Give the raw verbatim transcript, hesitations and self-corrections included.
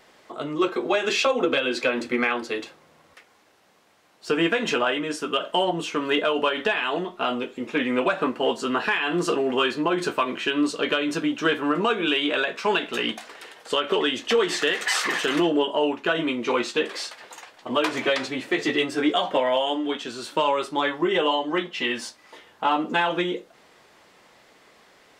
and look at where the shoulder bell is going to be mounted. So the eventual aim is that the arms from the elbow down, and including the weapon pods and the hands and all of those motor functions, are going to be driven remotely electronically. So I've got these joysticks, which are normal old gaming joysticks, and those are going to be fitted into the upper arm, which is as far as my real arm reaches. Um, now the